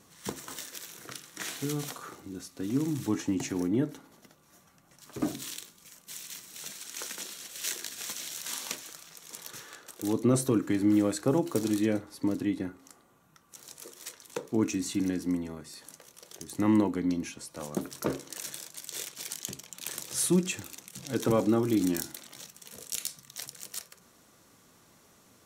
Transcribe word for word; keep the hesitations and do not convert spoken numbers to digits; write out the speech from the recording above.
Так, достаем. Больше ничего нет. Вот настолько изменилась коробка, друзья. Смотрите. Очень сильно изменилась. То есть намного меньше стало. Суть этого обновления.